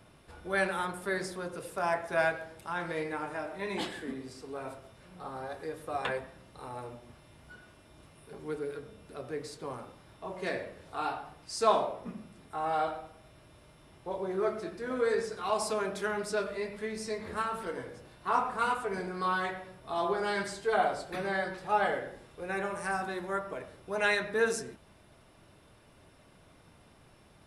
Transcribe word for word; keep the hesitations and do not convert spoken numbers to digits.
When I'm faced with the fact that I may not have any trees left uh, if I, um, with a, a big storm. Okay, uh, so uh, what we look to do is also in terms of increasing confidence. How confident am I uh, when I am stressed, when I am tired, when I don't have a work buddy, when I am busy?